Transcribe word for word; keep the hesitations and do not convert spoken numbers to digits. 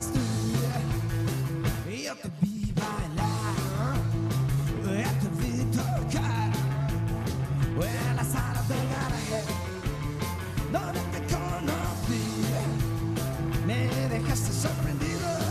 Inte biblar, inte vidtorkar och alla sanna dagar är.